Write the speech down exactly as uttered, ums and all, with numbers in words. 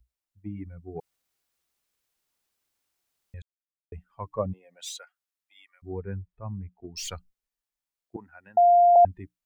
viime vuonna. Hakaniemessä viime vuoden tammikuussa, kun hänen tippui